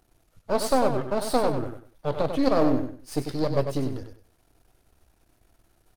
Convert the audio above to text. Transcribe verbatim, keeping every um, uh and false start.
Ensemble, ensemble! Entends-tu, Raoul? s'écria Bathilde.